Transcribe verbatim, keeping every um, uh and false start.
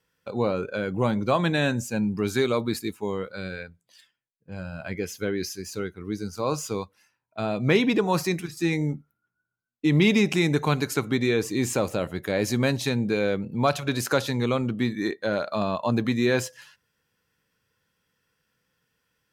well, uh, growing dominance, and Brazil, obviously, for, uh, uh, I guess, various historical reasons also. Uh, maybe the most interesting immediately in the context of B D S is South Africa. As you mentioned, um, much of the discussion along the B D, uh, uh, on the B D S